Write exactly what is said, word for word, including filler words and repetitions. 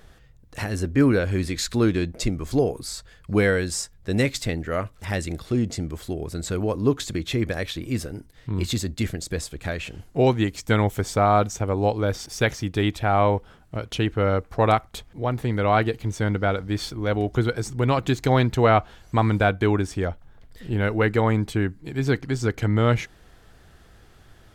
has a builder who's excluded timber floors, whereas the next tenderer has included timber floors. And so what looks to be cheaper actually isn't. Mm. It's just a different specification. All the external facades have a lot less sexy detail, uh, cheaper product. One thing that I get concerned about at this level, because we're not just going to our mum and dad builders here. You know, we're going to, this is a, this is a commercial